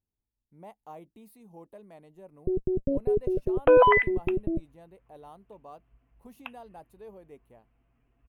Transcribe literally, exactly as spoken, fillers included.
ਮੈਂ I T C hotel manager ਨੂੰ ਉਨ੍ਹਾਂ ਦੇ ਸ਼ਾਨਦਾਰ ਤਿਮਾਹੀ ਨਤੀਜਿਆਂ ਦੇ ਐਲਾਨ ਤੋਂ ਬਾਅਦ ਖੁਸ਼ੀ ਨਾਲ ਨੱਚਦੇ ਹੋਏ ਦੇਖਿਆ।